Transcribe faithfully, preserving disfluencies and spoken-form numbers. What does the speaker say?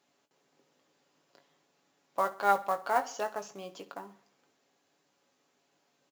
пока пока вся косметика